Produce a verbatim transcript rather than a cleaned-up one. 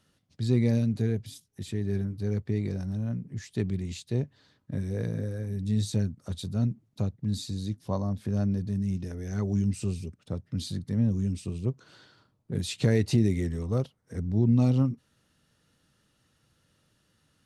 Bize gelen terapist şeylerin, terapiye gelenlerin üçte biri işte eee, cinsel açıdan tatminsizlik falan filan nedeniyle veya uyumsuzluk, tatminsizlik demeyin de uyumsuzluk e, şikayetiyle geliyorlar. E, bunların